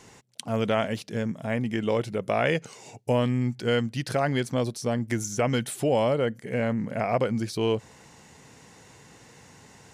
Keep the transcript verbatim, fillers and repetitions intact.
Also da echt ähm, einige Leute dabei und ähm, die tragen wir jetzt mal sozusagen gesammelt vor. Da ähm, erarbeiten sich so